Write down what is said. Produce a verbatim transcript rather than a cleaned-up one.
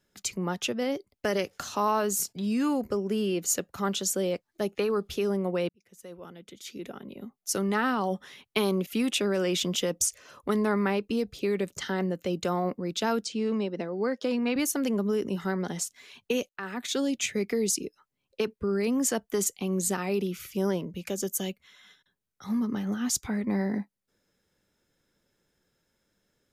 too much of it, but it caused you believe subconsciously like they were peeling away because they wanted to cheat on you. So now in future relationships, when there might be a period of time that they don't reach out to you, maybe they're working, maybe it's something completely harmless, it actually triggers you. It brings up this anxiety feeling because it's like, oh, but my last partner